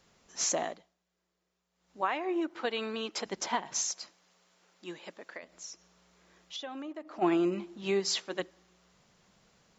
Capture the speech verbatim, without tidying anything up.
said, "Why are you putting me to the test, you hypocrites? Show me the coin used for the